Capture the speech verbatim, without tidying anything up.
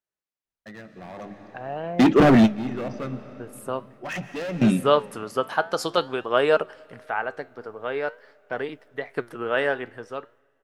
حاجه بالعربي، تيجي تقولها ايوه بالانجليزي اصلا بالظبط. واحد تاني. بالظبط بالظبط، حتى صوتك بيتغير، انفعالاتك بتتغير، طريقة الضحك بتتغير، الهزار